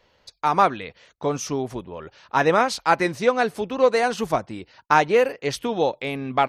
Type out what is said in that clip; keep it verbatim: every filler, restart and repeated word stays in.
amable con su fútbol. Además, atención al futuro de Ansu Fati. Ayer estuvo en Barcelona